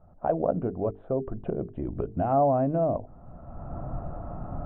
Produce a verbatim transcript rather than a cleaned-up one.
I wondered what so perturbed you, but now I know.